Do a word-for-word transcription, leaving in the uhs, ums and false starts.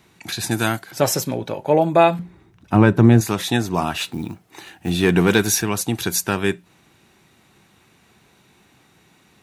Přesně tak. Zase jsme u toho Colomba. Ale tam je vlastně zvláštní, že dovedete si vlastně představit